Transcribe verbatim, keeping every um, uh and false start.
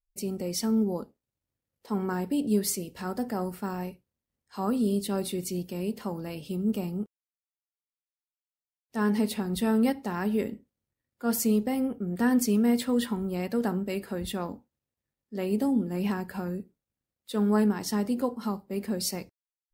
戰地生活，同埋必要時跑得夠快，可以載住自己逃離險境。但係場仗一打完，個士兵唔單止咩粗重嘢都抌俾佢做，理都唔理下佢，仲餵埋晒啲穀殼俾佢食。